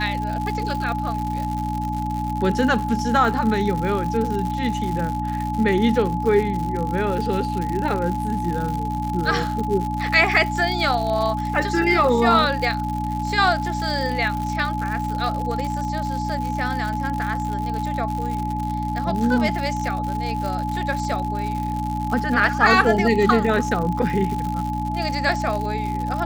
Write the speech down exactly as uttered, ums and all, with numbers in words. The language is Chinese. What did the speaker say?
来的，他叫做大胖圆。我真的不知道他们有没有就是具体的每一种鲑鱼有没有说属于他们自己的名字。啊就是、哎，还真有哦，还真有哦，就是需要两需要就是两枪打死。呃，我的意思就是射击枪两枪打死的那个就叫鲑鱼，然后特别特别小的那个就叫小鲑鱼。哦，就拿勺子的那个就叫小鲑鱼吗？那个就叫小鲑鱼，然后